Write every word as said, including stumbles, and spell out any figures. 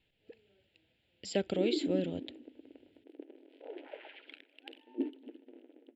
закрой свой рот